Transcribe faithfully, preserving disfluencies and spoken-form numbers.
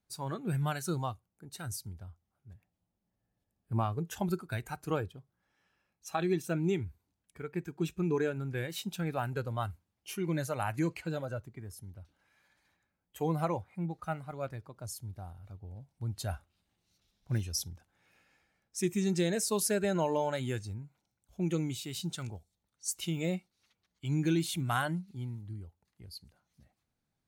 저는 웬만해서 음악 끊지 않습니다. 네. 음악은 처음부터 끝까지 다 들어야죠. 사육일삼 님, 그렇게 듣고 싶은 노래였는데 신청해도 안 되더만 출근해서 라디오 켜자마자 듣게 됐습니다. 좋은 하루, 행복한 하루가 될 것 같습니다. 라고 문자 보내주셨습니다. 시티즌 제인의 So Sad and Alone에 이어진 홍정미 씨의 신청곡 스팅의 English Man in New York 이었습니다. 네.